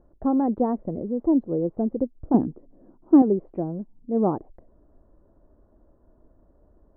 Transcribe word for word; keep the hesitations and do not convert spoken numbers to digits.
Comrade Jackson is essentially a sensitive plant, highly strung, neurotic.